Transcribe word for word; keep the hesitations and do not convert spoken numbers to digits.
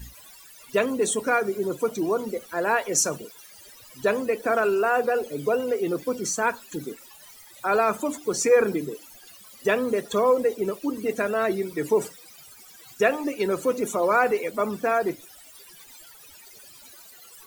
jangde sukaaɓe ina foti wonde alaa e sago jangde karallaagal e golle ina foti saaktude alaa fof ko seerndi ɓe jangde townde ina udditanaa yimɓe fof jangde ina foti fawaade e ɓamtaade